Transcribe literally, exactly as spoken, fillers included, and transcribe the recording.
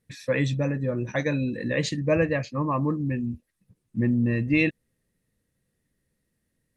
في عيش بلدي ولا حاجة، العيش البلدي عشان هو معمول من من دي.